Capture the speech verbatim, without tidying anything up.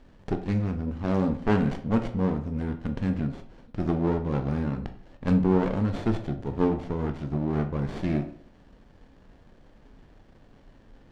but England and Holland furnished much more than their contingents to the war by land, and bore unassisted the whole charge of the war by sea.